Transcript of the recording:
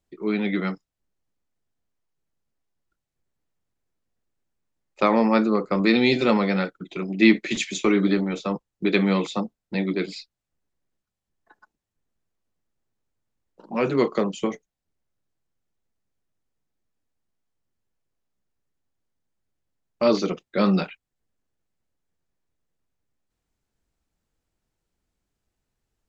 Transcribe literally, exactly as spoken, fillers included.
oyunu gibi. Tamam hadi bakalım. Benim iyidir ama genel kültürüm. Deyip hiçbir soruyu bilemiyorsam, bilemiyor olsam ne güleriz. Hadi bakalım sor. Hazırım. Gönder.